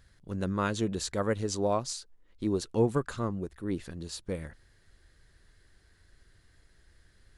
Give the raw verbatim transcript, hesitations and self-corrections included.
When the miser discovered his loss, he was overcome with grief and despair.